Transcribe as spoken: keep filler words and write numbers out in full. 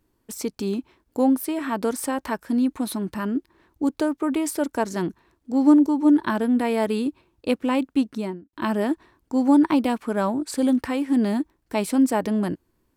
City गंसे हादोरसा थाखोनि फसंथान, उत्तर प्रदेश सोरखारजों गुबुन गुबुन आरोंदायारि, एप्लाइड बिगियान आरो गुबुन आयदाफोराव सोलोंथाय होनो गायसनजादोंमोन।